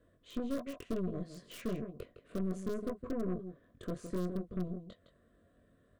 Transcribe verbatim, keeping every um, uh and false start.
She watched Venus shrink from a silver pool to a silver point.